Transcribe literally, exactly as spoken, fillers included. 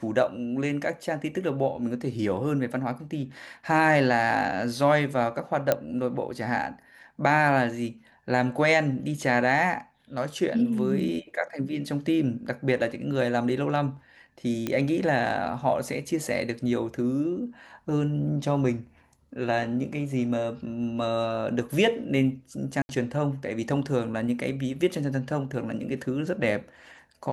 chủ động lên các trang tin tức nội bộ, mình có thể hiểu hơn về văn hóa công ty. Hai là join vào các hoạt động nội bộ chẳng hạn. Ba là gì? Làm quen, đi trà đá, nói Ừ. chuyện với các thành viên trong team, đặc biệt là những người làm đi lâu năm, thì anh nghĩ là họ sẽ chia sẻ được nhiều thứ hơn cho mình là những cái gì mà mà được viết lên trang truyền thông. Tại vì thông thường là những cái bí viết trên trang truyền thông thường là những cái thứ rất đẹp,